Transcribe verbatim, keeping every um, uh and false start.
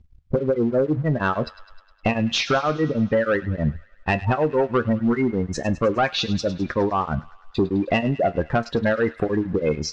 So they laid him out, and shrouded and buried him, and held over him readings and prelections of the Quran, to the end of the customary forty days.